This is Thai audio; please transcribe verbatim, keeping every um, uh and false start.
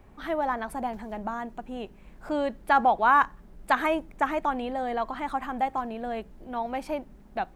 ให้เวลานักแสดงทางการบ้านป่ะพี่คือจะบอกว่าจะให้จะให้ตอนนี้เลยแล้วก็ให้เขาทำได้ตอนนี้เลยน้องไม่ใช่แบบ